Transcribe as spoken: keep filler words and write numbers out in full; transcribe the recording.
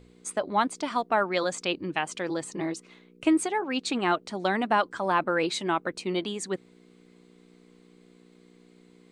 that wants to help our real estate investor listeners, consider reaching out to learn about collaboration opportunities with